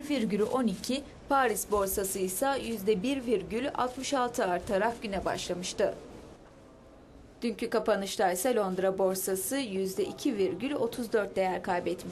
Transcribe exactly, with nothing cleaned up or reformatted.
virgül on iki, Paris borsası ise yüzde bir virgül altmış altı artarak güne başlamıştı. Dünkü kapanışta ise Londra borsası yüzde iki virgül otuz dört değer kaybetmişti.